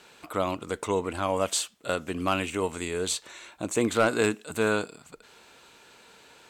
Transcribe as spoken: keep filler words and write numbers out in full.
background of the club and how that's uh, been managed over the years, and things like the the